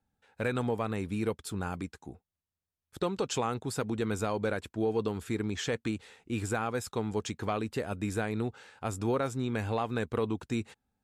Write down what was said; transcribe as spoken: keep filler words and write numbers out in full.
renomovanej výrobcu nábytku. V tomto článku sa budeme zaoberať pôvodom firmy Sheppy, ich záväzkom voči kvalite a dizajnu a zdôrazníme hlavné produkty,